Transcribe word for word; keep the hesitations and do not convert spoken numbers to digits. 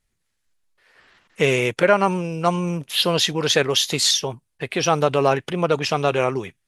Eh, però non, non sono sicuro se è lo stesso, perché io sono andato là, il primo da cui sono andato era lui.